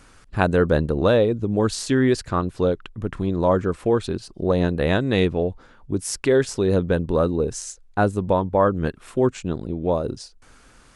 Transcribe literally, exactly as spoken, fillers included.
Had there been delay, the more serious conflict between larger forces, land and naval, would scarcely have been bloodless, as the bombardment fortunately was.